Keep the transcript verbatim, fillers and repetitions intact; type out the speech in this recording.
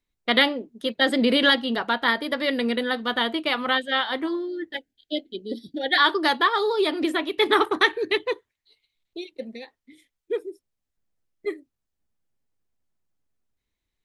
Kadang kita sendiri lagi nggak patah hati, tapi yang dengerin lagu patah hati kayak merasa, aduh sakit gitu. Padahal aku nggak tahu yang disakitin apa. Iya kan, Kak?